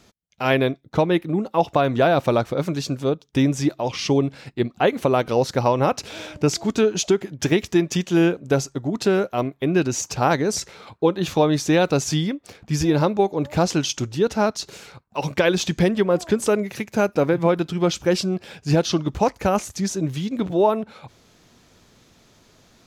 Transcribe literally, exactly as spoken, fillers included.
einen Comic nun auch beim Jaja Verlag veröffentlichen wird, den sie auch schon im Eigenverlag rausgehauen hat. Das gute Stück trägt den Titel Das Gute am Ende des Tages und ich freue mich sehr, dass sie, die sie in Hamburg und Kassel studiert hat, auch ein geiles Stipendium als Künstlerin gekriegt hat, da werden wir heute drüber sprechen. Sie hat schon gepodcastet, sie ist in Wien geboren